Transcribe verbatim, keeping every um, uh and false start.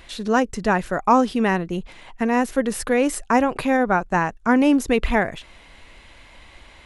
should like to die for all humanity, and as for disgrace, I don't care about that. Our names may perish.